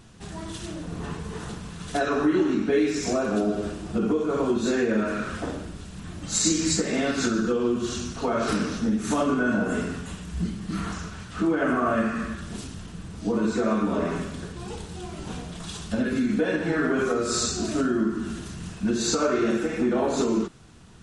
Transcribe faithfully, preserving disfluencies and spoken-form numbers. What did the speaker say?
At a really base level, the book of Hosea seeks to answer those questions. I mean, fundamentally, who am I? What is God like? And if you've been here with us through this study, I think we'd also